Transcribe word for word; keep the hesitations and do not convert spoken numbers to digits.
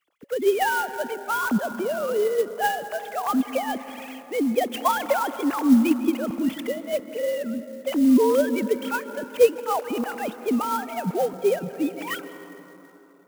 Fordi jeg er for det barn, der bliver øh, der skal omskæres. Men jeg tror, det er også enormt vigtigt at huske, at øh, den måde, vi betragter ting på, hænger rigtig meget af, hvor det er, vi er.